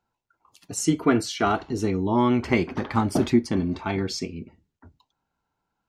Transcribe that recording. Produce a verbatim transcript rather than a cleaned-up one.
A sequence shot is a long take that constitutes an entire scene.